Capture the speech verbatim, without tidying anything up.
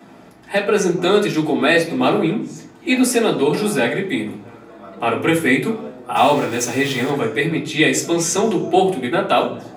representantes do comércio do Maruim e do senador José Agripino. Para o prefeito, a obra nessa região vai permitir a expansão do Porto de Natal